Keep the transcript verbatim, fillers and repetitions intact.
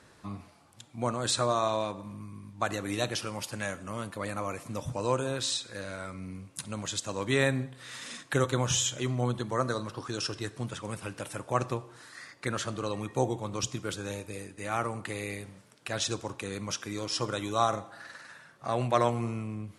Bueno, esa variabilidad que solemos tener, ¿no? En que vayan apareciendo jugadores, eh, no hemos estado bien. Creo que hemos hay un momento importante cuando hemos cogido esos diez puntos que comienza el tercer cuarto, que nos han durado muy poco, con dos triples de, de, de Aaron que, que han sido porque hemos querido sobreayudar a un balón